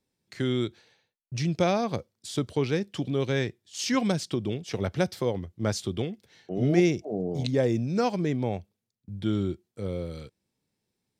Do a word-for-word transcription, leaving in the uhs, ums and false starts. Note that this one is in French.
que, d'une part, ce projet tournerait sur Mastodon, sur la plateforme Mastodon, oh. mais il y a énormément de... Euh,